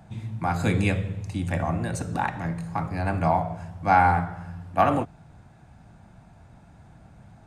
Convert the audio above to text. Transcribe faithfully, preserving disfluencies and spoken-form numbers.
mà khởi nghiệp thì phải đón nhận thất bại bằng khoảng thời gian năm đó. Và đó là một